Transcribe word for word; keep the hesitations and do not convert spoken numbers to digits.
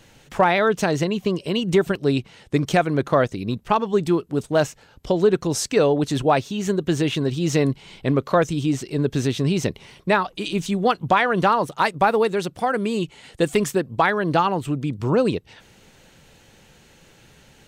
prioritize anything any differently than Kevin McCarthy. And he'd probably do it with less political skill, which is why he's in the position that he's in, and McCarthy, he's in the position he's in. Now, if you want Byron Donalds, I, by the way, there's a part of me that thinks that Byron Donalds would be brilliant.